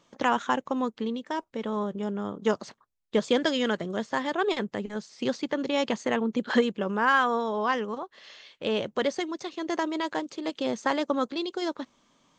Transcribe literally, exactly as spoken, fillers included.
trabajar como clínica, pero yo no, yo, o sea, yo siento que yo no tengo esas herramientas. Yo sí o sí tendría que hacer algún tipo de diplomado o algo. Eh, por eso hay mucha gente también acá en Chile que sale como clínico y después